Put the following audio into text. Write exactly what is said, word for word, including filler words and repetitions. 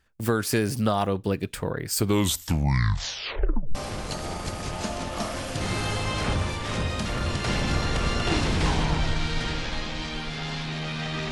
versus not obligatory. So those three.